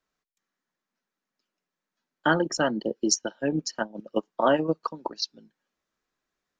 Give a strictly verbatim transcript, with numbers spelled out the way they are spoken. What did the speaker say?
Alexander is the hometown of Iowa Congressman